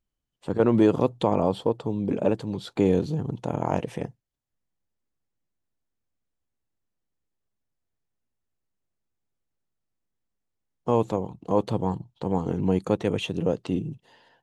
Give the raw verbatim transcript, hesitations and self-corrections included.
فكانوا بيغطوا على أصواتهم بالآلات الموسيقية زي ما انت عارف يعني. اه طبعا، اه طبعا طبعا المايكات يا باشا دلوقتي